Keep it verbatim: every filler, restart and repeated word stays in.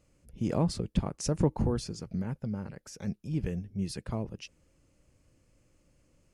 He also taught several courses of mathematics and even musicology.